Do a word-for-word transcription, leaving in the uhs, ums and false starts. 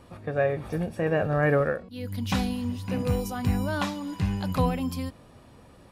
because I didn't say that in the right order. You can change the rules on your own according to